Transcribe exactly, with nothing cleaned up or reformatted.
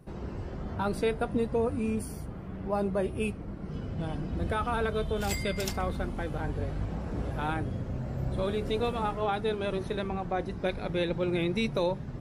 Ang setup nito is one by eight. Yan. Nagkakahalaga to ng seven thousand five hundred. Yan. So ulitin ko mga kawader, meron sila mga budget bike available ngayon dito.